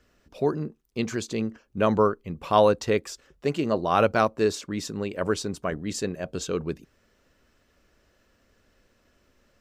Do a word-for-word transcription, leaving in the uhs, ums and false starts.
Important, interesting number in politics. Thinking a lot about this recently, ever since my recent episode with